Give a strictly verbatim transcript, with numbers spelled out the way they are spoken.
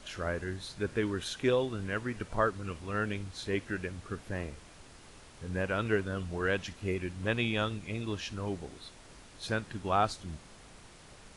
writers that they were skilled in every department of learning, sacred and profane, and that under them were educated many young English nobles, sent to Glastonbury